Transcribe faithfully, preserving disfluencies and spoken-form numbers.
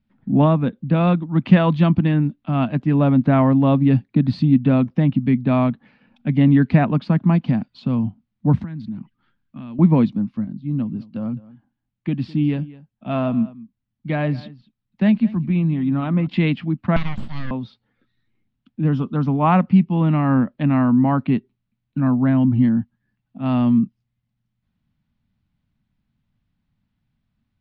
Love it. Doug, Raquel jumping in uh, at the eleventh hour. Love you. Good to see you, Doug. Thank you, big dog. Again, your cat looks like my cat, so we're friends now. Uh, we've always been friends. You know this, Doug. Good to see you. Um, guys, thank you for being here. You know, M H H, we pride ourselves. There's a, there's a lot of people in our in our market, in our realm here. Um,